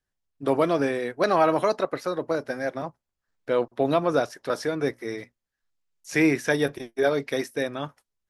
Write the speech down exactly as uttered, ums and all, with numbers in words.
Lo bueno de, bueno, a lo mejor otra persona lo puede tener, ¿no? Pero pongamos la situación de que sí, se haya tirado y que ahí esté, ¿no?